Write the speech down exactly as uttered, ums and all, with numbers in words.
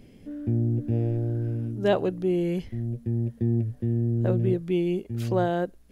That would be that would be a B flat,